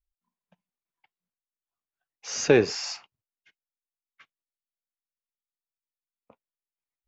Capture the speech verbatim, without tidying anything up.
ses